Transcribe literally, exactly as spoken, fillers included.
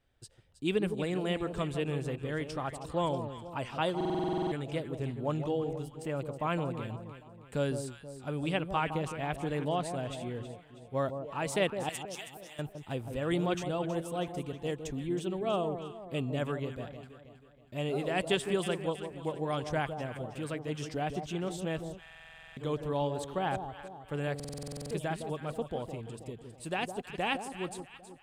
Even if Lane Lambert comes in and is a Barry Trotz clone, I highly going to get within one goal of the Stanley Cup final again. Because, I mean, we had a podcast after they lost last year where I said, as a Jets fan, I very much know what it's like to get there two years in a row and never get back. And it, that just feels like what, what we're on track now for. It feels like they just drafted Geno Smith to go through all this crap for the next, because that's what my football team just did. So that's the, that's what's